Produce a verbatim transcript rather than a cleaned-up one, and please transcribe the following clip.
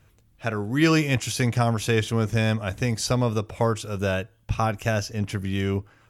Had a really interesting conversation with him. I think some of the parts of that podcast interview